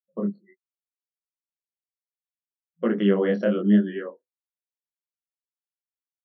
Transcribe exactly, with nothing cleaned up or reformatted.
Porque, porque yo voy a estar durmiendo y yo,